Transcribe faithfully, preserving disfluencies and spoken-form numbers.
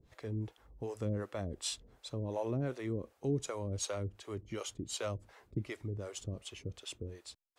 second or thereabouts. So I'll allow the auto I S O to adjust itself to give me those types of shutter speeds.